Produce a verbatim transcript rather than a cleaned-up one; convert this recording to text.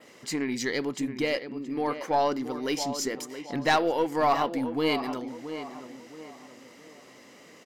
opportunities, you're able to get more quality relationships, and that will overall help you win in the